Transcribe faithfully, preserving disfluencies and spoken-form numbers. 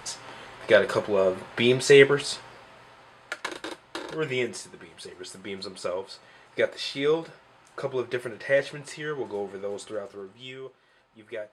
Got a couple of beam sabers. Or the ends to the beam sabers, the beams themselves. Got the shield. A couple of different attachments here. We'll go over those throughout the review. You've got